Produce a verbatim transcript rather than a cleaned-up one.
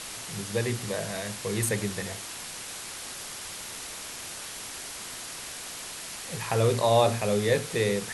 بالنسبه لي بتبقى كويسه جدا يعني. الحلويات اه الحلويات